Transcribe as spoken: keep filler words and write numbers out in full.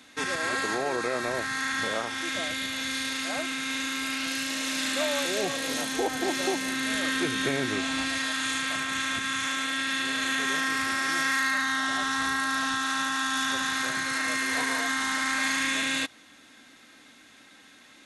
With the roller down there. Yeah. Oh. This is dangerous.